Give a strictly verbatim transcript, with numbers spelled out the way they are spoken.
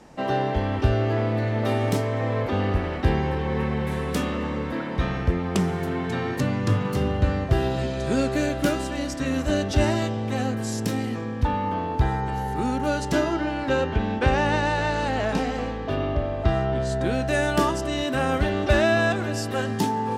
Stood there lost in our embarrassment.